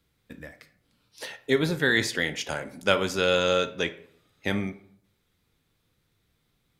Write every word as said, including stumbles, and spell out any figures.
Nick? It was a very strange time. That was a, like, him